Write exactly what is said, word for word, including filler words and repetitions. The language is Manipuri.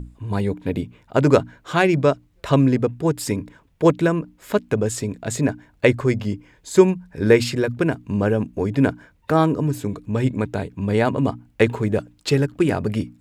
ꯃꯥꯌꯣꯛꯅꯔꯤ ꯑꯗꯨꯒ ꯍꯥꯏꯔꯤꯕ ꯊꯝꯂꯤꯕ ꯄꯣꯠꯁꯤꯡ ꯄꯣꯠꯂꯝ ꯐꯠꯇꯕꯁꯤꯡ ꯑꯁꯤꯅ ꯑꯩꯈꯣꯏꯒꯤ ꯁꯨꯝ ꯂꯩꯁꯤꯜꯂꯛꯄꯅ ꯃꯔꯝ ꯑꯣꯏꯗꯨꯅ ꯀꯥꯡ ꯑꯃꯁꯨꯡ ꯃꯍꯤꯛ ꯃꯇꯥꯏ ꯃꯌꯥꯝ ꯑꯃ ꯑꯩꯈꯣꯏꯗ ꯆꯦꯜꯂꯛꯄ ꯌꯥꯕꯒꯤ